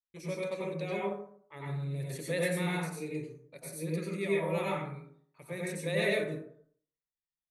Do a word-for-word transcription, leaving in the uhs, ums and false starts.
مشروع التخرج بتاعه عن تشيباية اسمها اكسلريتور. الاكسلريتور دي عبارة عن حرفيا تشيباية